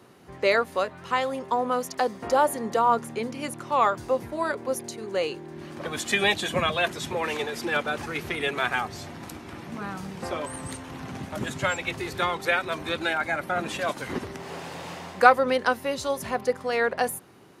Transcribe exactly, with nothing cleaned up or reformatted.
barefoot, piling almost a dozen dogs into his car before it was too late. It was two inches when I left this morning, and it's now about three feet in my house. Wow. So I'm just trying to get these dogs out, and I'm good now. I got to find a shelter. Government officials have declared a